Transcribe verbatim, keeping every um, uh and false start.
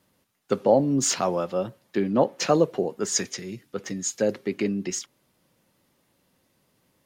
The bombs, however, do not teleport the city but instead begin destroying.